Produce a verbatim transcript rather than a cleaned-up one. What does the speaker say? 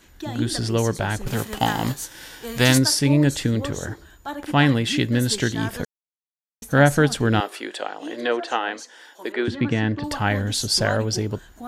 Goose's lower back with her palm, then singing a tune to her. Finally, she administered ether. Her efforts were not futile. In no time, the goose began to tire, so Sarah was able